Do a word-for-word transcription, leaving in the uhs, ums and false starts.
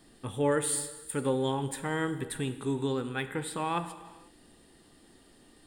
a horse for the long term between Google and Microsoft.